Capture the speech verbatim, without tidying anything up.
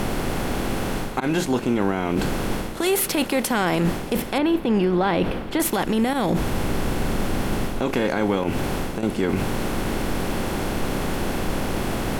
I'm just looking around. Please take your time. If anything you like, just let me know. Okay, I will. Thank you.